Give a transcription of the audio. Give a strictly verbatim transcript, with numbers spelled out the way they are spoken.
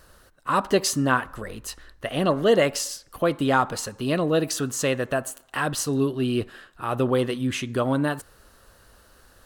Optics, not great. The analytics, quite the opposite. The analytics would say that that's absolutely uh, the way that you should go in that.